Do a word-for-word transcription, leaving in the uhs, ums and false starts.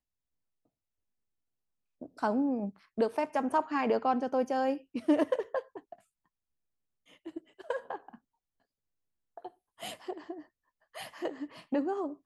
Không, được phép chăm sóc hai đứa con cho tôi chơi. Đúng không?